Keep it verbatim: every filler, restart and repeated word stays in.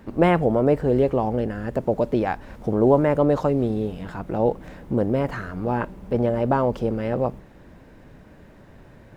แม่ผมไม่เคยเรียกร้องเลยนะแต่ปกติอ่ะผมรู้ว่าแม่ก็ไม่ค่อยมีครับแล้วเหมือนแม่ถามว่าเป็นยังไงบ้างโอเคไหมแล้วแบบ